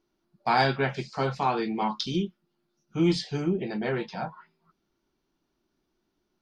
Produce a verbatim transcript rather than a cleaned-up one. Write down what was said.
Biographic profile in Marquis, Who's Who in America?